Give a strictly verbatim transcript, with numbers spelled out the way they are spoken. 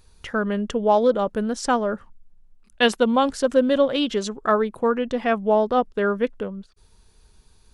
determined to wall it up in the cellar, as the monks of the Middle Ages are recorded to have walled up their victims.